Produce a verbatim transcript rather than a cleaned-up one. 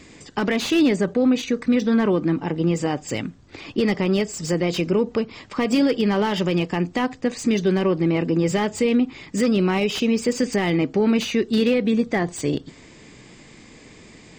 обращение за помощью к международным организациям. И, наконец, в задачи группы входило и налаживание контактов с международными организациями, занимающимися социальной помощью и реабилитацией.